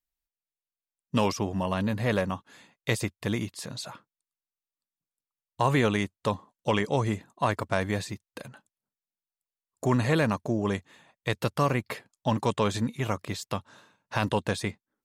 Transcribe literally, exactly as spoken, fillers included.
Nousuhumalainen Helena esitteli itsensä. Avioliitto oli ohi aikapäiviä sitten. Kun Helena kuuli, että Tarik on kotoisin Irakista, hän totesi,